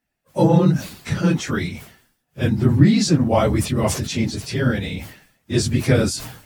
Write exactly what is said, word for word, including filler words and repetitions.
own country. And the reason why we threw off the chains of tyranny is because